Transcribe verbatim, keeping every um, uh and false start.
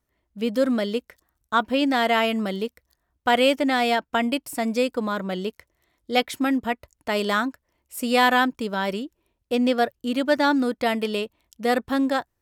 വിദുർ മല്ലിക്, അഭയ് നാരായൺ മല്ലിക്, പരേതനായ പണ്ഡിറ്റ് സഞ്ജയ് കുമാർ മല്ലിക്, ലക്ഷ്മൺ ഭട്ട് തൈലാംഗ്, സിയാറാം തിവാരി എന്നിവർ ഇരുപതാം നൂറ്റാണ്ടിലെ ദർഭംഗ